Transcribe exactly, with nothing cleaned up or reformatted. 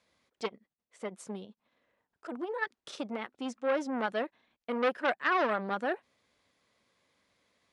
said Smee. Could we not kidnap these boys' mother and make her our mother?